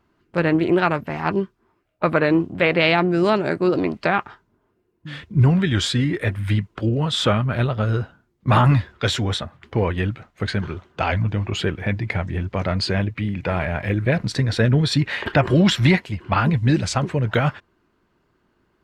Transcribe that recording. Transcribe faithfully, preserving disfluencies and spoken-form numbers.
hvordan vi indretter verden, og hvordan, hvad det er, jeg møder, når jeg går ud af min dør. Nogen vil jo sige, at vi bruger sørme allerede mange ressourcer på at hjælpe. For eksempel dig, nu nævner du selv handicaphjælper, der er en særlig bil, der er alverdens ting at sige. Nogen vil sige, der bruges virkelig mange midler, samfundet gør.